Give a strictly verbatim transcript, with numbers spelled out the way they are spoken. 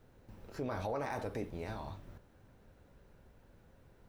คือหมายเขาว่านายอาจจะติดอย่างเงี้ยหรอ